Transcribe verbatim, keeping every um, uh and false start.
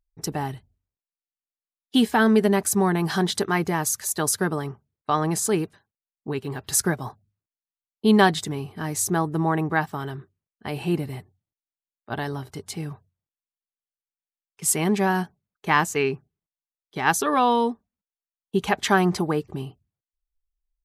to bed. He found me the next morning hunched at my desk, still scribbling, falling asleep, waking up to scribble. He nudged me. I smelled the morning breath on him. I hated it, but I loved it too. Cassandra, Cassie, casserole. He kept trying to wake me.